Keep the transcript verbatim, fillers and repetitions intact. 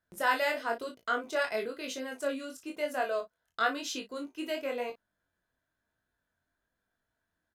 जाल्यार हातूंत आमच्या एडुकेशनाचो यूज कितें जालो, आमी शिकून कितें केलें.